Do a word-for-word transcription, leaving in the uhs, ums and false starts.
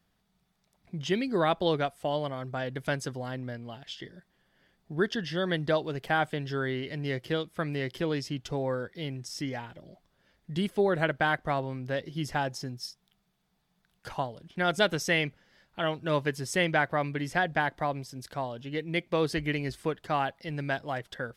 Jimmy Garoppolo got fallen on by a defensive lineman last year. Richard Sherman dealt with a calf injury in the Achille- from the Achilles he tore in Seattle. Dee Ford had a back problem that he's had since college. Now, it's not the same. I don't know if it's the same back problem, but he's had back problems since college. You get Nick Bosa getting his foot caught in the MetLife turf.